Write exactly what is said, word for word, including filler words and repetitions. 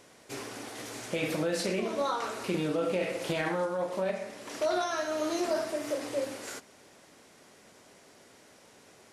Hey Felicity, hold on. Can you look at camera real quick? Hold on, let me look for something.